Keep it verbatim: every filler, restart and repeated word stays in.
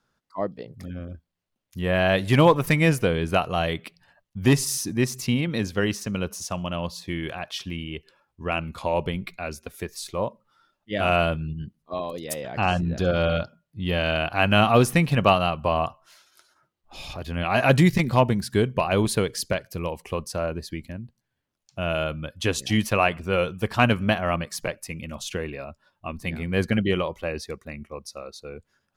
Carbink. Yeah. Yeah. You know what the thing is though, is that like this this team is very similar to someone else who actually ran Carbink as the fifth slot. Yeah. Um, oh yeah, yeah. I can and see that. Uh, yeah, and uh, I was thinking about that, but oh, I don't know. I, I do think Carbink's good, but I also expect a lot of Clodsire this weekend. Um, just yeah. due to like the the kind of meta I'm expecting in Australia. I'm thinking yeah. there's going to be a lot of players who are playing Clodsire, so